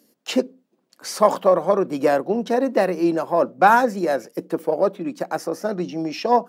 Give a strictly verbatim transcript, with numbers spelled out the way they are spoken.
که ساختارها رو دگرگون کرده، در عین حال بعضی از اتفاقاتی رو که اساساً رژیم شاه